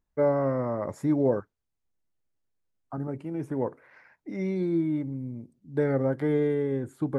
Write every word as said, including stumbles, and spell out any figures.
Era SeaWorld, Animal Kingdom y SeaWorld. Y mm, de verdad que súper